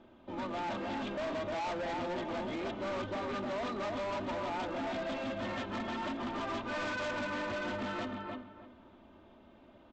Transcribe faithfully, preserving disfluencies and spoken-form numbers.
Como darle, todo cabe en un poquito, sabiéndolo como darle.